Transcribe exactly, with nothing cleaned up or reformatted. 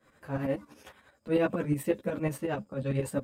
रखा है। तो यहाँ पर रीसेट करने से आपका जो ये सब